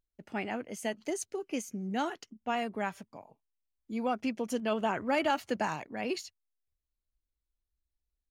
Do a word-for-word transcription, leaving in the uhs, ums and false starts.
to point out is that this book is not biographical. You want people to know that right off the bat, right?